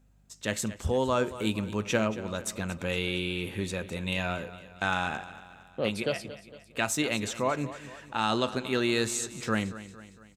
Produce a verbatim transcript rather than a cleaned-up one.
Jackson Paulo, Egan Butcher. Well, that's going to be who's out there now. Uh, oh, Ang- Gussie. Gussie, Angus Crichton, uh, Lachlan Ilias, Dream